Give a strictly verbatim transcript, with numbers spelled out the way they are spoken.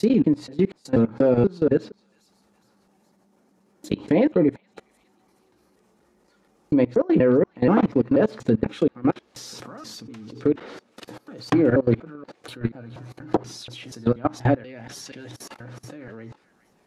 see, you can see, you can see uh, this. See, fancy, pretty fancy. Makes really really nice looking desk. It's actually nice. Put here early. I also had a